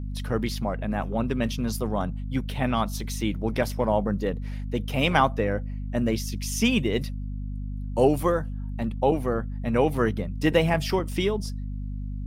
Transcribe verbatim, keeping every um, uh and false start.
It's Kirby Smart, and that one dimension is the run. You cannot succeed. Well, guess what Auburn did? They came out there and they succeeded over and over and over again. Did they have short fields?